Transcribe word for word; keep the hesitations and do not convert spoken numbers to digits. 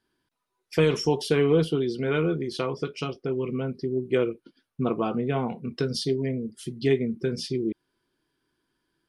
Firefox iOS ur yezmir ara ad yesɛu taččart tawurmant i wuggar n ṛebɛemya n tansiwin deg ufeggag n tansiwin.